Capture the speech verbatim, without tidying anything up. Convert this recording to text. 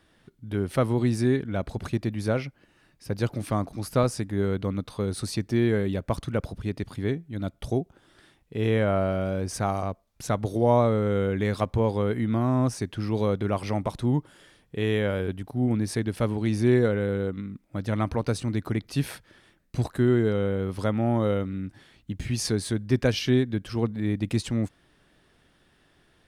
de favoriser la propriété d'usage. C'est-à-dire qu'on fait un constat, c'est que dans notre société, il y a partout de la propriété privée, il y en a trop. Et euh, ça, ça broie euh, les rapports humains, c'est toujours euh, de l'argent partout. Et euh, du coup, on essaye de favoriser euh, on va dire, l'implantation des collectifs pour que euh, vraiment euh, ils puissent se détacher de toujours des, des questions.